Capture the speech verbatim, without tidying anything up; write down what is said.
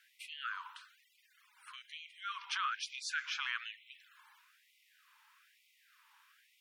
Filed. For behavioral judge the sexually immoral.